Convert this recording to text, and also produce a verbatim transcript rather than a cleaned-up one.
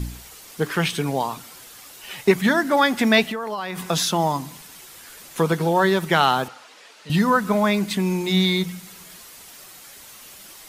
the Christian walk. If you're going to make your life a song for the glory of God, you are going to need